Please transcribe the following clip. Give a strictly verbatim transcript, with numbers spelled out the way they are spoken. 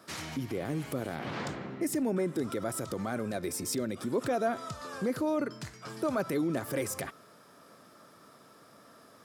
Ideal para ese momento en que vas a tomar una decisión equivocada, mejor tómate una fresca.